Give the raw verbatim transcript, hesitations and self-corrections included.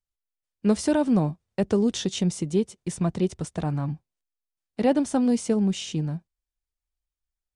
Но все равно это лучше, чем сидеть и смотреть по сторонам. Рядом со мной сел мужчина.